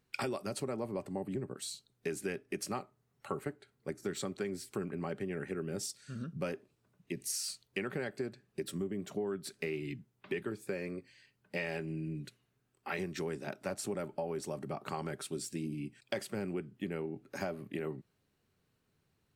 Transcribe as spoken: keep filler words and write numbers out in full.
I love, that's what I love about the Marvel Universe, is that it's not perfect. Like there's some things, from, in my opinion, are hit or miss, mm-hmm. but it's interconnected. It's moving towards a bigger thing. And I enjoy that. That's what I've always loved about comics, was the X-Men would, you know, have, you know,